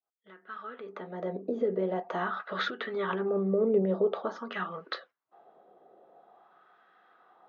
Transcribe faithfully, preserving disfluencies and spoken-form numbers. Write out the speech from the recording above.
La parole est à Madame Isabelle Attard, pour soutenir l'amendement numéro trois cent quarante.